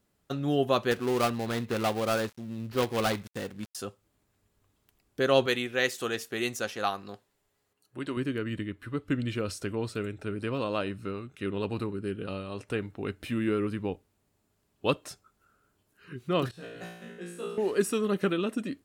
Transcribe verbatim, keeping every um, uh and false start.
nuova per loro al momento è lavorare su un gioco live service. Però per il resto l'esperienza ce l'hanno. Voi dovete capire che più Peppe mi diceva ste cose mentre vedeva la live, che io non la potevo vedere al tempo, e più io ero tipo what? No, è, stato, è stata una carrellata di